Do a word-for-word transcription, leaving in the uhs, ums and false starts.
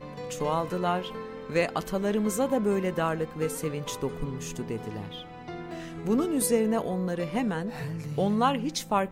çoğaldılar ve atalarımıza da böyle darlık ve sevinç dokunmuştu dediler. Bunun üzerine onları hemen, onlar hiç fark